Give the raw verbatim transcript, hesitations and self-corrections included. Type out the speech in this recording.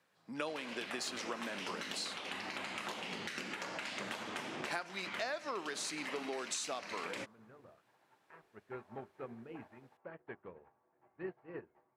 knowing that this is remembrance. Have we ever received the Lord's Supper? Manila, Africa's most amazing spectacle. This is